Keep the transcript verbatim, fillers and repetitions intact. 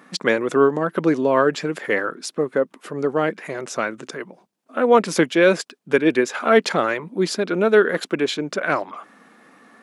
The man with a remarkably large head of hair spoke up from the right-hand side of the table. I want to suggest that it is high time we sent another expedition to Alma.